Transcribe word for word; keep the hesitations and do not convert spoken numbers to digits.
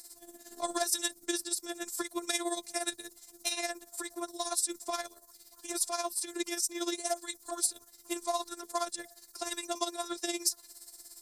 A resident businessman and frequent mayoral candidate and frequent lawsuit filer. He has filed suit against nearly every person involved in the project, claiming, among other things,